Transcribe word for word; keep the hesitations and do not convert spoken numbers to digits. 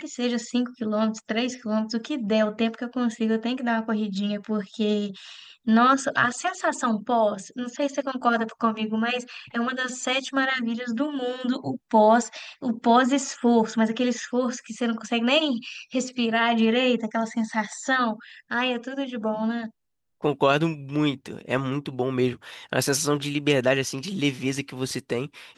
que seja cinco quilômetros, três quilômetros, o que der, o tempo que eu consigo, eu tenho que dar uma corridinha, porque, nossa, a sensação pós, não sei se você concorda comigo, mas é uma das sete maravilhas do mundo, o pós, o pós-esforço, mas aquele esforço que você não consegue nem respirar direito, aquela sensação, ai, é tudo de bom, né? Concordo muito, é muito bom mesmo. É uma sensação de liberdade, assim, de leveza que você tem.